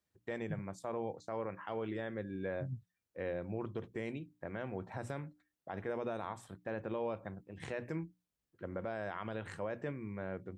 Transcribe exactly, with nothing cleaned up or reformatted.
التاني لما ثورو- ثورون حاول يعمل آه، آه، موردور تاني، تمام، واتهزم. بعد كده بدأ العصر الثالث اللي هو كان الخاتم، لما بقى عمل الخواتم آه،